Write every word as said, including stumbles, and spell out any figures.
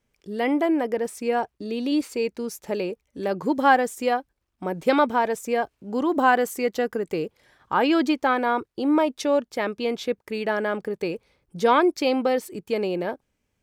London नगरस्य lily सेतु स्थले लघुभारस्य, मध्यमभारस्य, गुरुभारस्य च कृते आयोजितानां इम्मैचोर् चाम्पियन्शिप् क्रीडानां कृते जान् चेम्बर्स् इत्यनेन